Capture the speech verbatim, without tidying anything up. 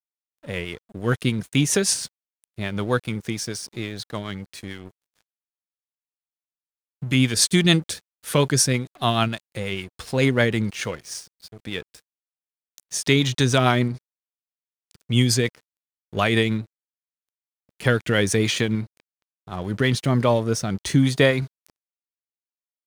a working thesis, and the working thesis is going to be the student focusing on a playwriting choice. So be it stage design, music, lighting, characterization. Uh, we brainstormed all of this on Tuesday.